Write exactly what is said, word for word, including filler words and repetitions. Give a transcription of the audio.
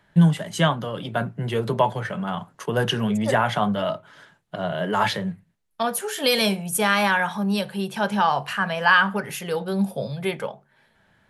运动选项都一般，你觉得都包括什么啊？除了这种瑜伽上的呃拉伸。哦，就是练练瑜伽呀，然后你也可以跳跳帕梅拉或者是刘畊宏这种。